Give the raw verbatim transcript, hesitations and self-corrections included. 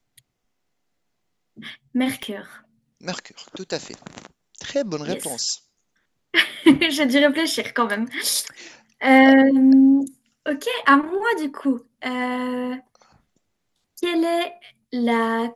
Mercure. Mercure, tout à fait. Très bonne Yes. réponse. J'ai dû réfléchir quand même. Euh, ok, à moi du coup. Euh, quelle est la